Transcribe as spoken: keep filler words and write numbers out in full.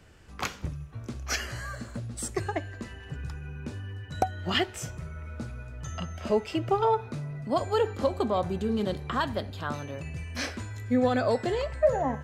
Sky. What? A Pokeball? What would a Pokeball be doing in an advent calendar? You want to open it?